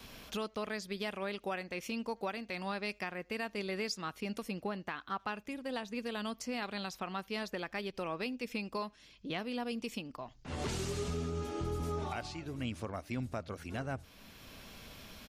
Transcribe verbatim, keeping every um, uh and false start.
Metro Torres Villarroel cuarenta y cinco cuarenta y nueve, carretera de Ledesma ciento cincuenta. A partir de las diez de la noche abren las farmacias de la calle Toro veinticinco y Ávila veinticinco. Ha sido una información patrocinada